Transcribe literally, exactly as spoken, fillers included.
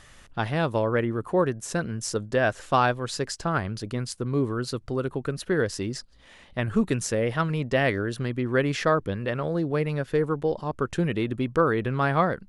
I have already recorded sentence of death five or six times against the movers of political conspiracies, and who can say how many daggers may be ready sharpened and only waiting a favorable opportunity to be buried in my heart?